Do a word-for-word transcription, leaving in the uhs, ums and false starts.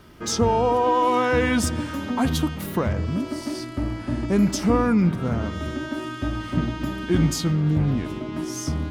Toys! I took friends and turned them into minions.